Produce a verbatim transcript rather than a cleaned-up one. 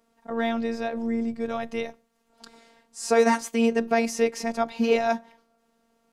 around is a really good idea. So that's the, the basic setup here.